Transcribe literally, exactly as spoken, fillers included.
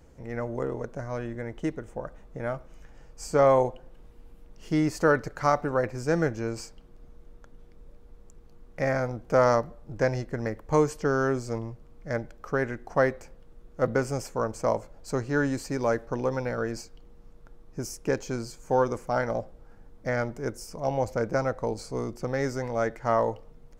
You know, what, what the hell are you going to keep it for? You know? So he started to copyright his images, and uh, then he could make posters and, and created quite a business for himself. So here you see like preliminaries, his sketches for the final, and it's almost identical. So it's amazing like how